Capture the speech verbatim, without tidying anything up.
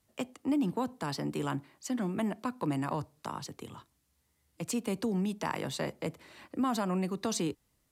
Että ne niin kuin ottaa sen tilan, sen on mennä, pakko mennä ottaa se tila. Että siitä ei tule mitään, jos se, että mä oon saanut niin kuin tosi